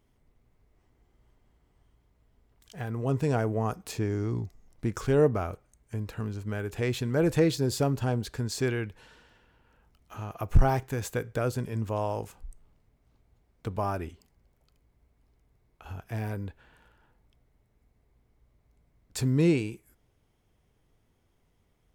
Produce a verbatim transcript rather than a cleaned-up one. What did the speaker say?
And one thing I want to be clear about in terms of meditation, meditation is sometimes considered uh, a practice that doesn't involve the body. Uh, and to me,